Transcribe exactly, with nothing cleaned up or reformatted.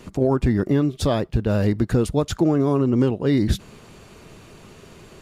forward to your insight today, because what's going on in the Middle East